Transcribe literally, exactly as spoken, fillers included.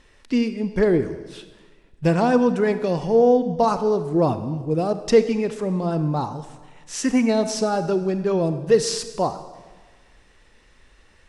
The Imperials, that I will drink a whole bottle of rum without taking it from my mouth, sitting outside the window on this spot.